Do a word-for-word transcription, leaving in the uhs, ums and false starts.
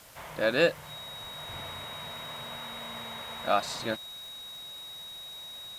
That it? Oh, she's gonna...